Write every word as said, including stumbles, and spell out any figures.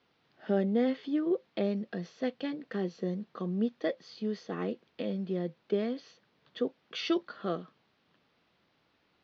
her nephew and a second cousin committed suicide and their deaths took shook her